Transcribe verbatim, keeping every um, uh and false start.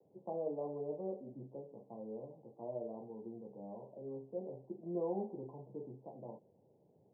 The fire alarm, whenever it detects a fire, the fire alarm will ring the bell and it will send a signal to the computer to shut down.